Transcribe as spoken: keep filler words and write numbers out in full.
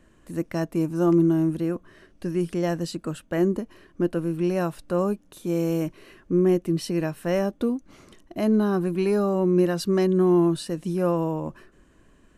τη δεκάτη εβδόμη Νοεμβρίου του δύο χιλιάδες είκοσι πέντε με το βιβλίο αυτό και με την συγγραφέα του. Ένα βιβλίο μοιρασμένο σε δύο